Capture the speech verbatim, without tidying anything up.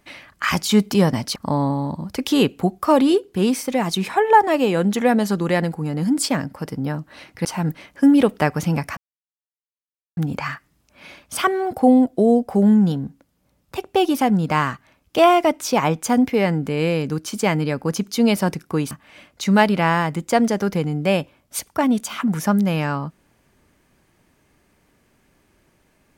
아주 뛰어나죠. 어, 특히 보컬이 베이스를 아주 현란하게 연주를 하면서 노래하는 공연은 흔치 않거든요. 그래서 참 흥미롭다고 생각합니다. 삼공오공님 택배기사입니다. 깨알같이 알찬 표현들 놓치지 않으려고 집중해서 듣고 있어. 주말이라 늦잠 자도 되는데 습관이 참 무섭네요.